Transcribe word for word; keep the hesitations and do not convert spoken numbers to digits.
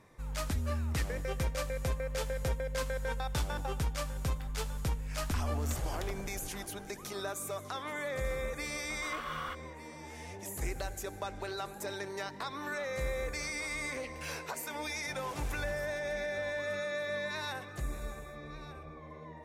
I was born in these streets with the killer, so I'm ready. You say that you're bad, well I'm telling you I'm ready. I said we don't play.